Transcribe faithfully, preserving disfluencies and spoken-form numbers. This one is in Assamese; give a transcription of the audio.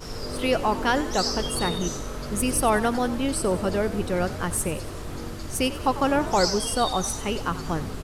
শ্ৰী অকাল তখত চাহিব, যি স্বৰ্ণ মন্দিৰ চৌহদৰ ভিতৰত আছে, শিখসকলৰ সৰ্বোচ্চ অস্থায়ী আসন।